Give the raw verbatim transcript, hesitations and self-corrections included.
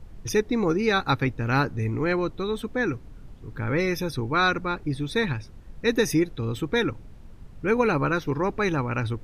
El séptimo día afeitará de nuevo todo su pelo, su cabeza, su barba y sus cejas, es decir, todo su pelo. Luego lavará su ropa y lavará su